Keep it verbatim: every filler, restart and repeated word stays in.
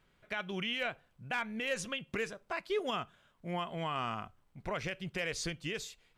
mercadoria da mesma empresa. Tá aqui uma, uma, uma, um projeto interessante esse,